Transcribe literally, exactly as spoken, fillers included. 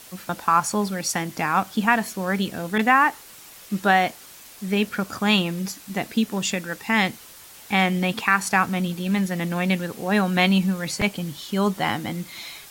apostles were sent out. He had authority over that, but they proclaimed that people should repent, and they cast out many demons and anointed with oil many who were sick and healed them. And